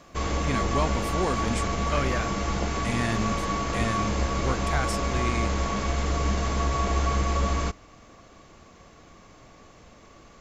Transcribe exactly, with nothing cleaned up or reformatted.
you know, well before Venture Boy. Oh yeah. And and worked tacitly.